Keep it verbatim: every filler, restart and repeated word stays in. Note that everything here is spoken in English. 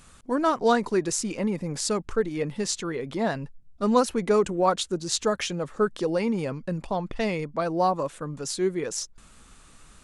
We're not likely to see anything so pretty in history again, unless we go to watch the destruction of Herculaneum in Pompeii by lava from Vesuvius.